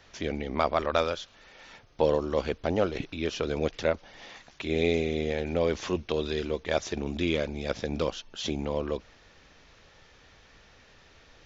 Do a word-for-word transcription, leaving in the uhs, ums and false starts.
opciones más valoradas por los españoles, y eso demuestra que no es fruto de lo que hacen un día ni hacen dos, sino lo